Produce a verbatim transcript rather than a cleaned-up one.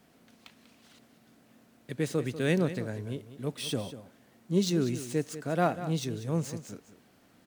エペソビトへの手紙ろく章にじゅういち節からにじゅうよん節。